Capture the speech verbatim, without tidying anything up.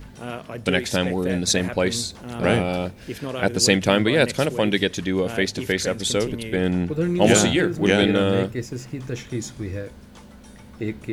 Uh, the next time we're in the same place uh, right. uh, at the same time. But yeah, it's kind of fun to get to do a face-to-face episode. It's been almost yeah. a year. Would have yeah. been. Uh,